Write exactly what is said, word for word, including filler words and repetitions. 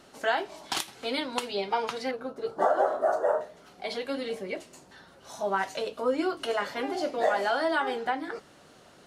Fry vienen muy bien. Vamos, es el que utilizo, es el que utilizo yo. Joder, eh, odio que la gente se ponga al lado de la ventana